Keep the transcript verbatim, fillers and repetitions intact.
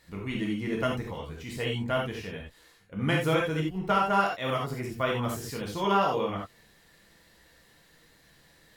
per cui devi dire tante cose, ci sei in tante scene. Mezz'oretta di puntata è una cosa che si fa in una sessione sola o è una...